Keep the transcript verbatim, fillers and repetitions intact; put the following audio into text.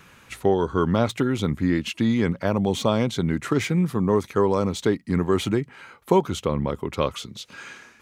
For her master's and P H D in animal science and nutrition from North Carolina State University, focused on mycotoxins.